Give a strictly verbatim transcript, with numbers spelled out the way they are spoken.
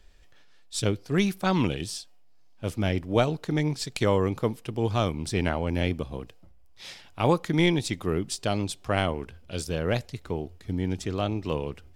So three families have made welcoming, secure and comfortable homes in our neighbourhood. Our community group stands proud as their ethical community landlord